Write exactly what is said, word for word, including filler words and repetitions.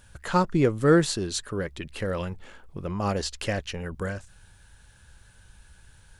A copy of verses, corrected Carolyn, with a modest catch in her breath.